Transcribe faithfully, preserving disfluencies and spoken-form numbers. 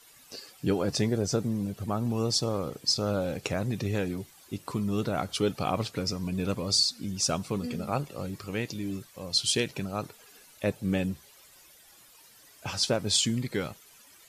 Jo, jeg tænker da sådan på mange måder, så, så er kernen i det her jo ikke kun noget, der er aktuelt på arbejdspladser, men netop også i samfundet mm. generelt, og i privatlivet og socialt generelt, at man har svært ved at synliggøre